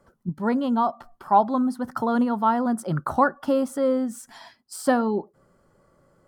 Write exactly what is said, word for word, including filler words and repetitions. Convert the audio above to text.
bringing up problems with colonial violence in court cases. So